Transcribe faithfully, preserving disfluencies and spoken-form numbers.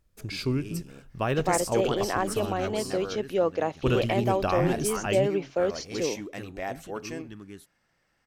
Schulden, weil er das auch in allgemeine deutsche Biografie and authorities there referred to.